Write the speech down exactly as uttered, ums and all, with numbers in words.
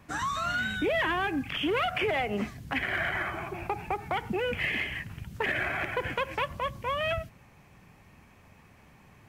Yeah, joking.